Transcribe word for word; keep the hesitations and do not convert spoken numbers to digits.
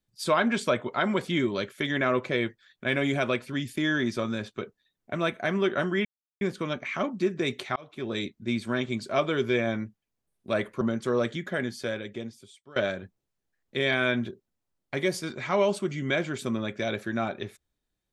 so I'm just like, I'm with you, like figuring out, okay, and I know you had like three theories on this, but I'm like, I'm I'm reading this going like, how did they calculate these rankings other than like permits, or like you kind of said, against the spread? And I guess how else would you measure something like that if you're not, if